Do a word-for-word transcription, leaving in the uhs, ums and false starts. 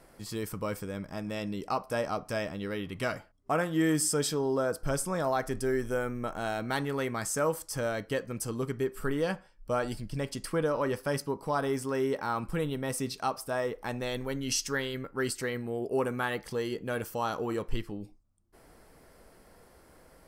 to do for both of them, and then you update, update, and you're ready to go. I don't use social alerts personally. I like to do them uh, manually myself to get them to look a bit prettier. But you can connect your Twitter or your Facebook quite easily, um, put in your message, update, and then when you stream, Restream will automatically notify all your people.